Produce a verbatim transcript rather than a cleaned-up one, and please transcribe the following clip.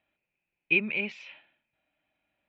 M S